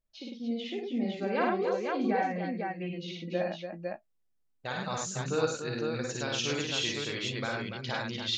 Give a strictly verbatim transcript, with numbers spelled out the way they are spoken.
çirkinleşiyor ki mecbur. Ya bu nasıl engellenir bir ilişkide? Yani aslında e, mesela şöyle bir şey söyleyeyim. Ben kendi ilişkim